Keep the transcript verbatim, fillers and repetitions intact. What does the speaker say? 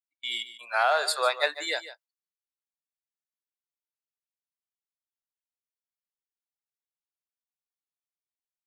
y nada, eso daña el día.